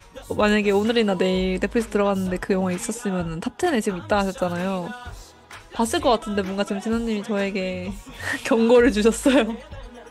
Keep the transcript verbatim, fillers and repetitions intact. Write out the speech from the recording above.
어, 만약에 오늘이나 내일 넷플릭스 들어갔는데 그 영화 있었으면 탑텐에 지금 있다 하셨잖아요. 봤을 것 같은데 뭔가 지금 진호님이 저에게 경고를 주셨어요.